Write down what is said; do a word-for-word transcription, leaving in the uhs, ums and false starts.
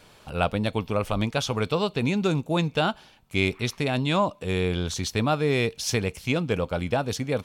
la Peña Cultural Flamenca, sobre todo teniendo en cuenta que este año el sistema de selección de localidades y de